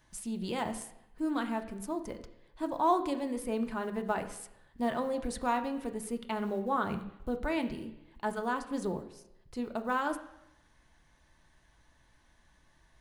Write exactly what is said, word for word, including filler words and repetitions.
C V S, whom I have consulted, have all given the same kind of advice, not only prescribing for the sick animal wine, but brandy, as a last resource, to arouse